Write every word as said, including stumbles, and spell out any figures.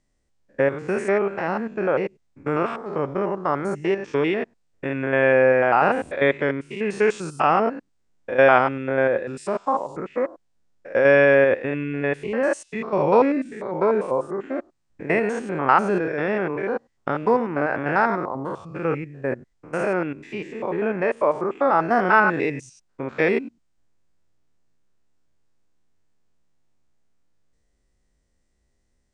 آه، بس لسه جايلك عارف اللي هو ايه، بمعنى ربنا برضه عمال زيادة شوية، إن آه، عارف آه، كان في ريسيرشز اتعملت آه، عن آه، الصحة في أفريقيا، آه، إن في ناس في قبائل في قبائل في أفريقيا، اللي هي الناس المنعزلة تماما وكده، عندهم من- مناعة من أمراض خطيرة جدا. مثلا في في قبيلة هناك في أفريقيا عندها مناعة من الإيدز، متخيل؟